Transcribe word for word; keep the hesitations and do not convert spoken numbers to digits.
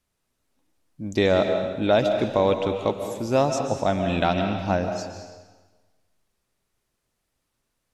Der leicht gebaute Kopf saß auf einem langen Hals.